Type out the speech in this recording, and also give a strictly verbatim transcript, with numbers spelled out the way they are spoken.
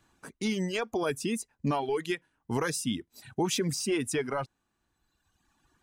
и не платить налоги в России. В общем, все те граждане,